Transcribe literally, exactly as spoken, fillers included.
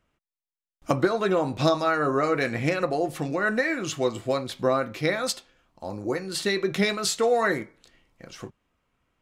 A building on Palmyra Road in Hannibal, from where news was once broadcast, on Wednesday became a story. As